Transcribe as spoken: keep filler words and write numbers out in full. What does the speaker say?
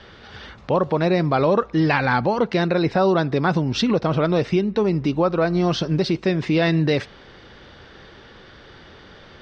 por poner en valor la labor que han realizado durante más de un siglo. Estamos hablando de ciento veinticuatro años de existencia en defensa